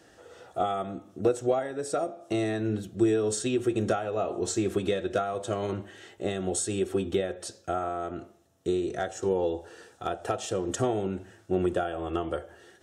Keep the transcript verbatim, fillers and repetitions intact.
Um, let's wire this up and we'll see if we can dial out. We'll see if we get a dial tone, and we'll see if we get um, a actual uh, touch tone tone when we dial a number.